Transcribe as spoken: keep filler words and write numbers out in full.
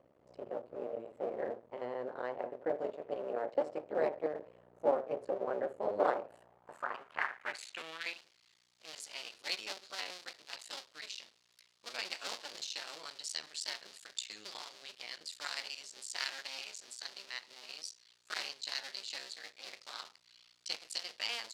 Steele Community Theater, and I have the privilege of being the artistic director for It's a Wonderful Life. The Frank Capra story is a radio play written by Phil Grisham. We're going to open the show on December seventh for two long weekends, Fridays and Saturdays and Sunday matinees. Friday and Saturday shows are at eight o'clock. Tickets in advance